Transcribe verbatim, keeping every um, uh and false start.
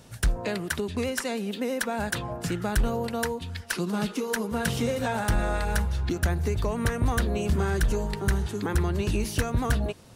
ẹrù tó gbé sẹ́yìn Maybach tí bá náwó náwó ṣó máa jó máa ṣe là. You can take all my money, máa jó, my money is your money.